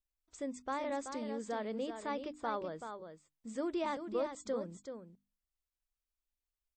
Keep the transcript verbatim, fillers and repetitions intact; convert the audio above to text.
inspire us to use our innate psychic powers. Zodiac Birthstone.